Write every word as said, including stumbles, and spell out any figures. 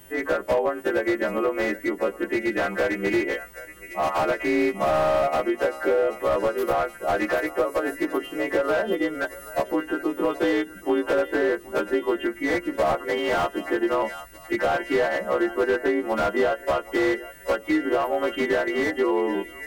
करपावन से लगे जंगलों में इसकी उपस्थिति की जानकारी मिली है। हालांकि अभी तक वन विभाग आधिकारिक तौर पर इसकी पुष्टि नहीं कर रहा है, लेकिन अपुष्ट सूत्रों से पूरी तरह से तस्दीक हो चुकी है कि बाघ ने यहाँ पिछले दिनों शिकार किया है और इस वजह से ही मुनादी आसपास के पच्चीस गांवों में की जा रही है, जो